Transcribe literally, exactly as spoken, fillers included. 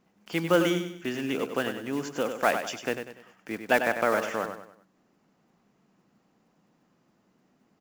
Kimberly recently opened a new stir-fried chicken with black pepper restaurant.